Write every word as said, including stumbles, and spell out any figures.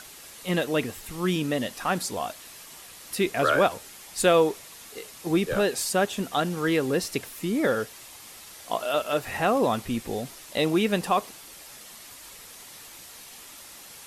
in a, like a three minute time slot too, as right. well. So we yeah. put such an unrealistic fear of hell on people. And we even talked